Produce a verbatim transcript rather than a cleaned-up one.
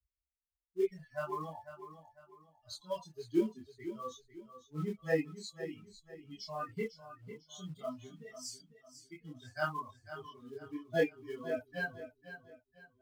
We can have a lot, have a lot, have a lot. I started to do this because when you play with slaves, you try and hit, try and hit, sometimes you miss. It becomes a hammer, a hammer, a little bit late with your left hand.